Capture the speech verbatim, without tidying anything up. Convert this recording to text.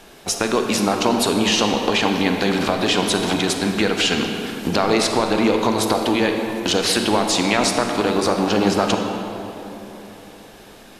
z tego i znacząco niższą od osiągniętej w dwa tysiące dwudziestym pierwszym. Dalej skład R I O konstatuje, że w sytuacji miasta, którego zadłużenie znacząco